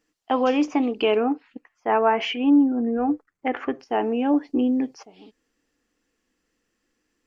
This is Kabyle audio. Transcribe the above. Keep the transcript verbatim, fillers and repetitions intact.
Awal-is aneggaru deg tesεa u εecrin yunyu alef u tesεemya u tnin u tesεin.